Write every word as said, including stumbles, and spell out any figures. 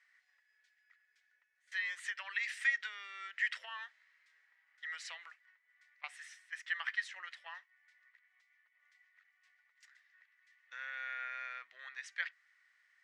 C'est dans l'effet de, du trois un, il me semble. Enfin, c'est ce qui est marqué sur le trois un. Euh, bon, on espère